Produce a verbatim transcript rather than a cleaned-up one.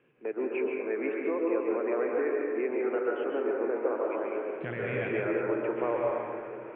Me ducho, me visto y automáticamente viene una persona y me pone toda la máquina. ¡Qué alegría! Y ahora hemos enchufado